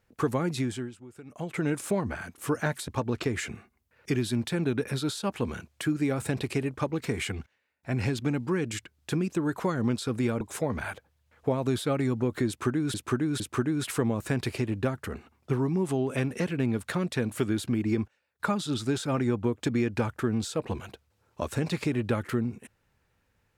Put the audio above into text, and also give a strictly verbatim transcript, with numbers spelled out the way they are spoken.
provides users with an alternate format for access publication. It is intended as a supplement to the authenticated publication and has been abridged to meet the requirements of the audiobook format. While this audiobook is produced, produced, produced from authenticated doctrine, the removal and editing of content for this medium causes this audiobook to be a doctrine supplement. Authenticated doctrine